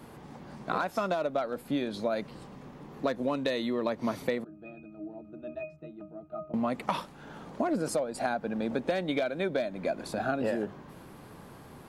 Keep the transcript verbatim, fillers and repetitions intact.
Now, I found out about Refused, like, like one day you were like my favorite band in the world, then the next day you broke up. I'm like, oh, why does this always happen to me? But then you got a new band together, so how did yeah. you...